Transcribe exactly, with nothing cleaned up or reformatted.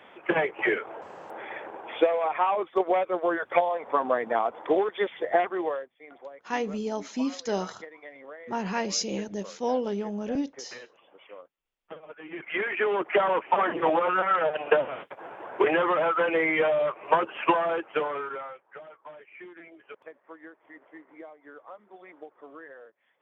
Thank you. So uh, how's the weather where you're calling from right now? It's gorgeous everywhere, it seems like. Hij wie al vijftig, maar hij ziet er volle jongen uit. Uh, the usual California weather, and uh, we never have any uh, mudslides or uh, drive-by shootings. For your, for your, your unbelievable career,